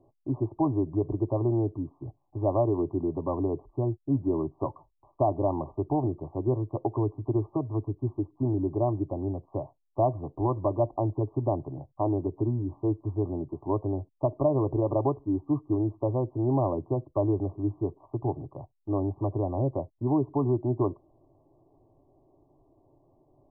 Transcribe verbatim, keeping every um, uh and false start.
Их используют для приготовления пищи, заваривают или добавляют в чай и делают сок. В ста граммах шиповника содержится около четырёхсот двадцати шести миллиграмм витамина С. Также плод богат антиоксидантами, омега три и шесть жирными кислотами. Как правило, при обработке и сушке уничтожается немалая часть полезных веществ шиповника. Но, несмотря на это, его используют не только